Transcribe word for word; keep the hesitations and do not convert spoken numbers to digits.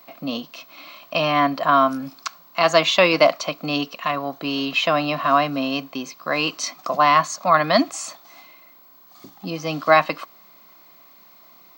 technique. And um, as I show you that technique, I will be showing you how I made these great glass ornaments using graphic